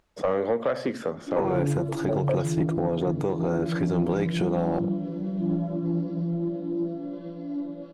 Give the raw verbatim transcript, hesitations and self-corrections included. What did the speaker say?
C'est un grand classique, ça. ça Ouais, c'est un très grand classique. Moi, j'adore euh, Prison Break. Je la,